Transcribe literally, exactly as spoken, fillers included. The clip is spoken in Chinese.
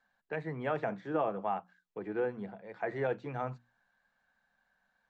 但是你要想知道的话，我觉得你还还是要经常